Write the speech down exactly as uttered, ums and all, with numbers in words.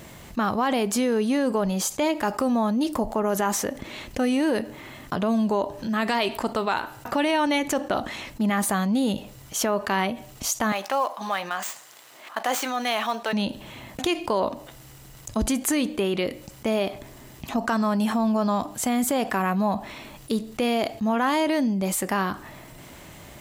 まあ、我十有語にして学問に志すという論語、長い言葉、これをねちょっと皆さんに紹介したいと思います。私もね本当に結構落ち着いているって他の日本語の先生からも言ってもらえるんですが、